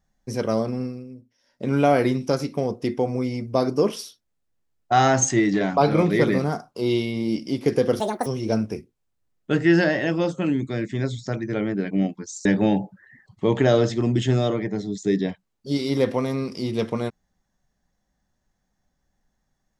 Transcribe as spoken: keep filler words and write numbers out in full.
encerrado en un, en un laberinto así como tipo muy backdoors, Ah, sí, ya, pero backrooms, horrible. perdona, y, y que te persigue un coso gigante. Pues que ese- eran juegos con el, con el fin de asustar literalmente, era como, pues, era como, juego creado así con un bicho enorme que te asuste y ya. Y, y le ponen, y le ponen